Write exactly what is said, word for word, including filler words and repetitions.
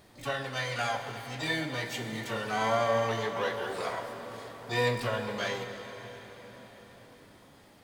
Turn the main off, but if you do, make sure you turn all your breakers off. Then turn the main